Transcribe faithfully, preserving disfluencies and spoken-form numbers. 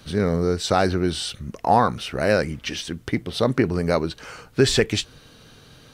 you know, the size of his arms, right? Like he just people. Some people think I was the sickest